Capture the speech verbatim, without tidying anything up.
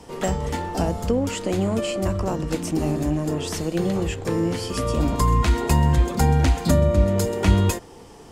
Это то, что не очень накладывается, наверное, на нашу современную школьную систему.